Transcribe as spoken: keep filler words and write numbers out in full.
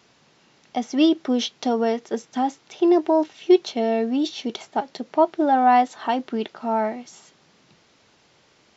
as we push towards a sustainable future we should start to popularise hybrid cars